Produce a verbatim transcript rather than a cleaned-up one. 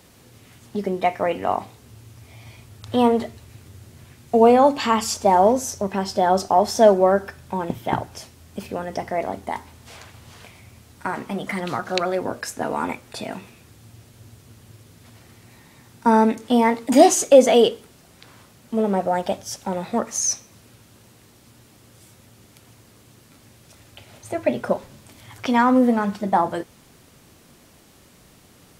you can decorate it all. And oil pastels or pastels also work on felt if you want to decorate it like that. Um, any kind of marker really works though on it too. Um, and this is a one of my blankets on a horse. So they're pretty cool. Okay, now I'm moving on to the bell boot.